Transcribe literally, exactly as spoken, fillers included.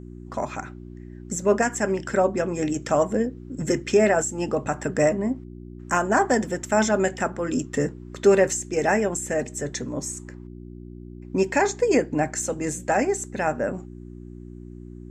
kocha. Wzbogaca mikrobiom jelitowy, wypiera z niego patogeny, a nawet wytwarza metabolity, które wspierają serce czy mózg. Nie każdy jednak sobie zdaje sprawę,